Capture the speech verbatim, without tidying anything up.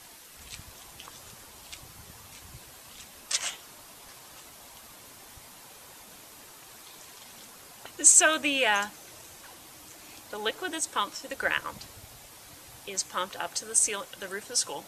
So the, uh, the liquid that's pumped through the ground is pumped up to the, seal, the roof of the school.